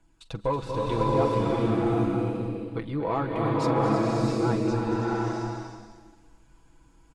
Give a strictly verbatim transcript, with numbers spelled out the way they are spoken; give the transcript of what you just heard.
To boast of doing nothing, but you are doing something tonight.